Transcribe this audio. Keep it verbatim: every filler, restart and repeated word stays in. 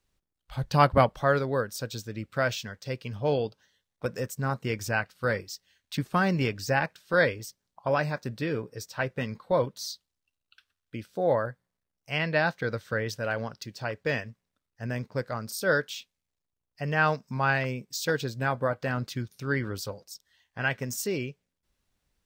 talk about part of the word, such as the depression or taking hold, but it's not the exact phrase. To find the exact phrase, all I have to do is type in quotes before and after the phrase that I want to type in, and then click on search, and now my search is now brought down to three results. And I can see